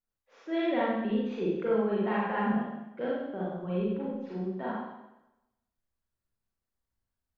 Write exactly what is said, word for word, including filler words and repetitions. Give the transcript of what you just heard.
虽然比起各位大大们根本微不足道，